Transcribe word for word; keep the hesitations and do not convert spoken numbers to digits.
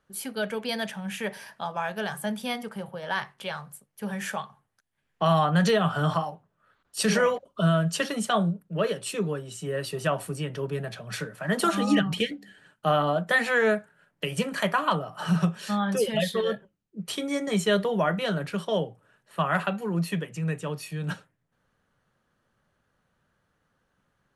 去个周边的城市，呃，玩个两三天就可以回来，这样子就很爽。啊，那这样很好。其实，对，嗯、其实你像我也去过一些学校附近周边的城市，反正就是一两哦，天。呃，但是北京太大了，嗯，对我来说，确实。天津那些都玩遍了之后，反而还不如去北京的郊区呢。